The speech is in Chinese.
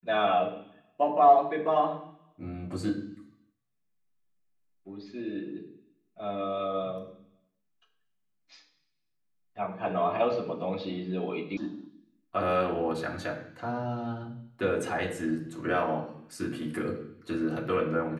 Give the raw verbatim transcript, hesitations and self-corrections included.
那包包、背包嗯，不是，不是，呃，想想看哦，还有什么东西是我一定呃，我想想，它的材质主要是皮革，就是很多人都用